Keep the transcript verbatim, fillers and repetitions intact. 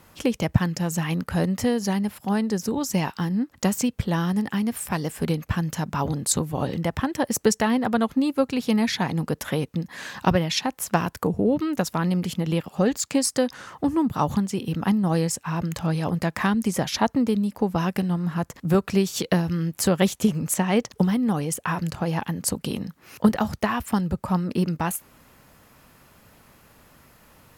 Der Panther sein könnte seine Freunde so sehr an, dass sie planen, eine Falle für den Panther bauen zu wollen. Der Panther ist bis dahin aber noch nie wirklich in Erscheinung getreten. Aber der Schatz ward gehoben, das war nämlich eine leere Holzkiste und nun brauchen sie eben ein neues Abenteuer. Und da kam dieser Schatten, den Nico wahrgenommen hat, wirklich ähm, zur richtigen Zeit, um ein neues Abenteuer anzugehen. Und auch davon bekommen eben Basti